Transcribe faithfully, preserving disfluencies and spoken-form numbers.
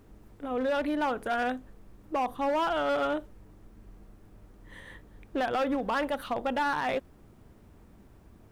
เราเลือกที่เราจะบอกเขาว่าเออและเราอยู่บ้านกับเขาก็ได้